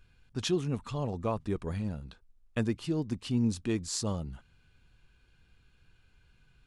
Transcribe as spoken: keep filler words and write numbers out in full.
The children of Conall got the upper hand, and they killed the king's big son.